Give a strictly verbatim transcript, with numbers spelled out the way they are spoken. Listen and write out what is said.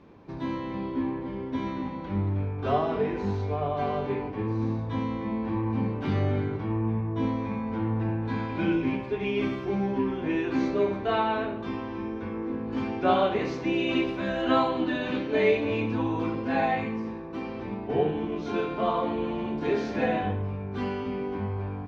God is loving this. De liefde die ik voel is nog daar. Dat is niet veranderd, nee, niet door tijd. Onze band is sterk.